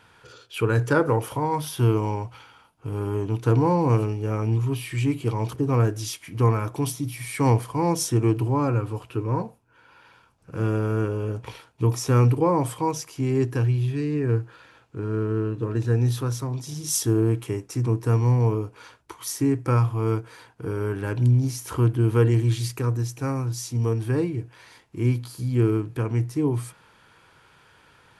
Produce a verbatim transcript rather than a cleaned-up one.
Sur la table en France, euh, en- euh, notamment, euh, il y a un nouveau sujet qui est rentré dans la discu- dans la Constitution en France, c'est le droit à l'avortement. Euh, donc c'est un droit en France qui est arrivé euh, euh, dans les années soixante-dix, euh, qui a été notamment euh, poussé par euh, euh, la ministre de Valéry Giscard d'Estaing, Simone Veil, et qui euh, permettait aux